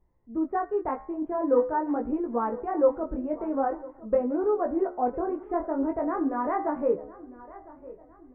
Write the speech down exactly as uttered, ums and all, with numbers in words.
दुचाकी टॅक्सींच्या लोकांमधील वाढत्या लोकप्रियतेवर बेंगळुरूमधील ऑटो रिक्षा संघटना नाराज आहेत.